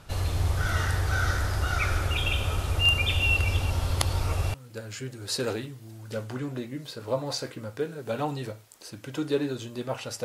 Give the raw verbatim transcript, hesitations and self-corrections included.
d'un jus de céleri ou d'un bouillon de légumes, c'est vraiment ça qui m'appelle, ben là on y va. C'est plutôt d'y aller dans une démarche installée.